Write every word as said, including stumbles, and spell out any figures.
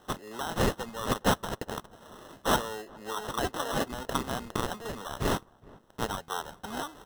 less than where we're at. So we're hyper-located in Temple, in Alberta.